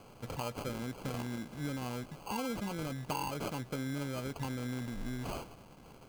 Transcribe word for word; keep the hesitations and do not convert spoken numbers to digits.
the person, so, you know, always having a dog something new every time they need to use